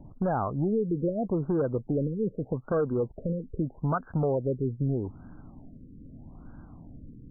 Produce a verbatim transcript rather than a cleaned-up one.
Now, you will be glad to hear that the analysis of phobias cannot teach much more that is new.